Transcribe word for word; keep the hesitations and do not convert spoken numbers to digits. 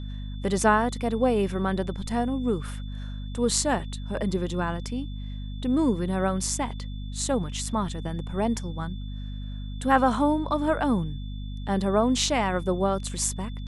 the desire to get away from under the paternal roof, to assert her individuality, to move in her own set, so much smarter than the parental one, to have a home of her own, and her own share of the world's respect,